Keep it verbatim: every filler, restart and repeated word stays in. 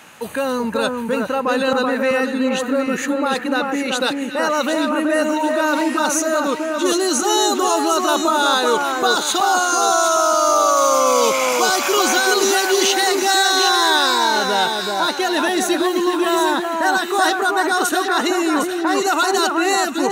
O Cantra vem trabalhando ali, vem administrando o Schumacher na pista. Ela vem em primeiro lugar, vem passando, deslizando ao atrapalho. Passou! Vai cruzar a linha de chegada. Aquele vem em segundo lugar. Ela corre para pegar o seu carrinho. Ainda vai dar tempo.